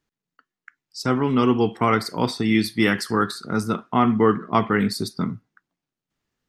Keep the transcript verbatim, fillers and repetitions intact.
Several notable products also use VxWorks as the onboard operating system.